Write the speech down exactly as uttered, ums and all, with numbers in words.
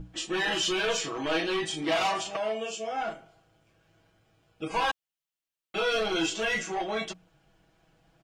experience this or may need some guidance along this line. The first thing to do is teach what we